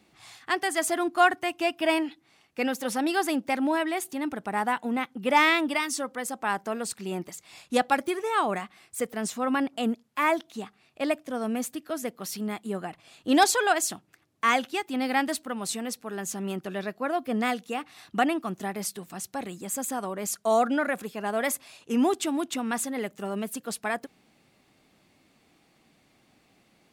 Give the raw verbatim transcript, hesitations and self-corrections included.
Antes de hacer un corte, ¿qué creen? Que nuestros amigos de Intermuebles tienen preparada una gran, gran sorpresa para todos los clientes. Y a partir de ahora se transforman en Alkia, electrodomésticos de cocina y hogar. Y no solo eso, Alkia tiene grandes promociones por lanzamiento. Les recuerdo que en Alkia van a encontrar estufas, parrillas, asadores, hornos, refrigeradores y mucho, mucho más en electrodomésticos para tu...